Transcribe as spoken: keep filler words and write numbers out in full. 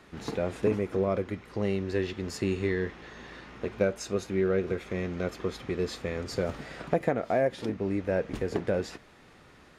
and stuff. They make a lot of good claims, as you can see here. Like, that's supposed to be a regular fan, and that's supposed to be this fan. So I kind of, I actually believe that because it does